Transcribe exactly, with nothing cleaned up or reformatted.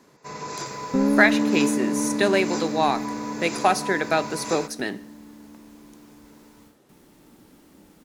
Fresh cases, still able to walk, they clustered about the spokesman.